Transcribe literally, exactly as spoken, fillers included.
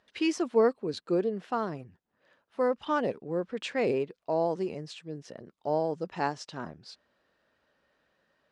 The piece of work was good and fine, for upon it were portrayed all the instruments and all the pastimes.